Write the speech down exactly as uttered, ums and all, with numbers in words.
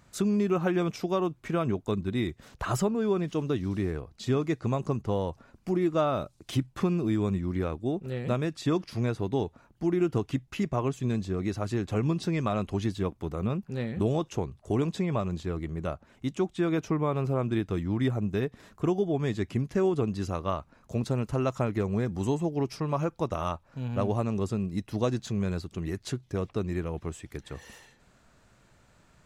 승리를 하려면 추가로 필요한 요건들이 다선 의원이 좀 더 유리해요. 지역에 그만큼 더 뿌리가 깊은 의원이 유리하고 네. 그다음에 지역 중에서도 뿌리를 더 깊이 박을 수 있는 지역이 사실 젊은 층이 많은 도시 지역보다는 네. 농어촌, 고령층이 많은 지역입니다. 이쪽 지역에 출마하는 사람들이 더 유리한데 그러고 보면 이제 김태호 전 지사가 공천을 탈락할 경우에 무소속으로 출마할 거다라고 음. 하는 것은 이 두 가지 측면에서 좀 예측되었던 일이라고 볼 수 있겠죠.